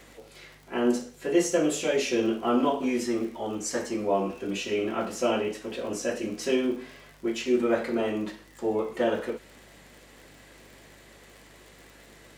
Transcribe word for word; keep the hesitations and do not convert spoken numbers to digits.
And for this demonstration, I'm not using on setting one the machine. I've decided to put it on setting two, which you would recommend for delicate